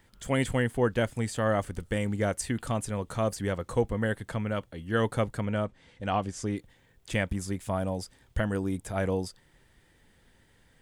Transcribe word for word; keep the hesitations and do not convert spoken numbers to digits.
twenty twenty-four definitely started off with a bang. We got two Continental Cups. We have a Copa America coming up, a Euro Cup coming up, and obviously Champions League finals, Premier League titles.